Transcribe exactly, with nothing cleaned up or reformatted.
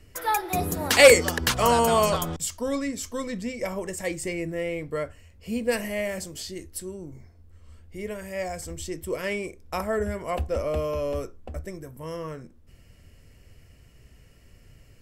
Hey, um, Screwly, Screwly G, I hope that's how you say his name, bro. He done had some shit too. He done had some shit too. I ain't, I heard of him off the, uh, I think the Von.